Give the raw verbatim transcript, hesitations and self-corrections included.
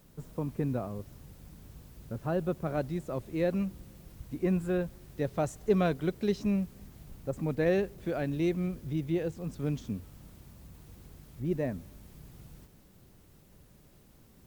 ist vom Kinder aus. Das halbe Paradies auf Erden, die Insel der fast immer Glücklichen, das Modell für ein Leben, wie wir es uns wünschen. Wie denn?